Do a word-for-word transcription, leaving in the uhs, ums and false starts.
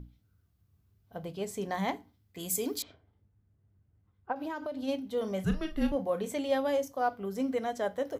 अब देखिए सीना है तीस इंच। अब यहाँ पर ये जो मेजरमेंट है वो बॉडी से लिया हुआ है, इसको आप लूजिंग देना चाहते हैं तो